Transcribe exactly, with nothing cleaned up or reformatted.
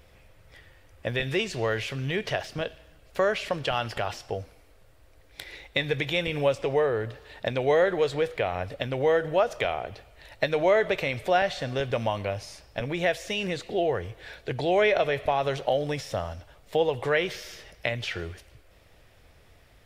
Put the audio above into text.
And then these words from the New Testament, first from John's Gospel. In the beginning was the Word, and the Word was with God, and the Word was God. And the Word became flesh and lived among us, and we have seen his glory, the glory of a Father's only Son, full of grace and truth.